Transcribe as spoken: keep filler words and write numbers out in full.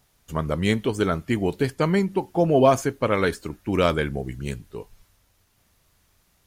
los mandamientos del Antiguo Testamento como base para la estructura del movimiento.